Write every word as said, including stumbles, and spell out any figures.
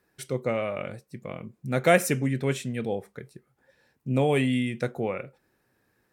Только, типа, на кассе будет очень неловко, типа. Но и такое.